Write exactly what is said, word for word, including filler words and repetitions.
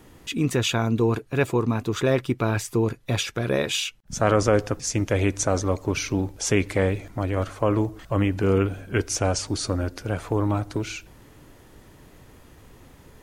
és Ince Sándor, református lelkipásztor, Esperes. Szárazajta szinte hétszáz lakosú székely magyar falu, amiből ötszázhuszonöt református.